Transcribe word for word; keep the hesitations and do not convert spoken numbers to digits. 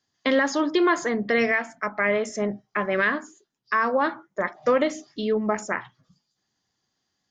En las últimas entregas aparecen, además, agua, tractores y un bazar.